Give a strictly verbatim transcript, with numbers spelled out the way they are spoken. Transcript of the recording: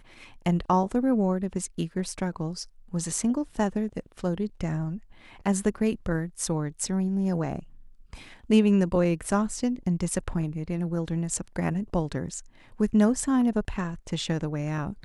and all the reward of his eager struggles was a single feather that floated down as the great bird soared serenely away, leaving the boy exhausted and disappointed in a wilderness of granite boulders, with no sign of a path to show the way out.